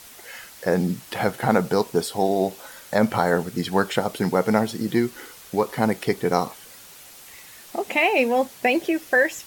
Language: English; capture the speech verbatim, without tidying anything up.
and have kind of built this whole empire with these workshops and webinars that you do. What kind of kicked it off? Okay, well, thank you first